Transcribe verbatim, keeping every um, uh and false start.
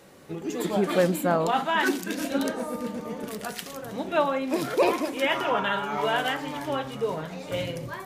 to keep for himself.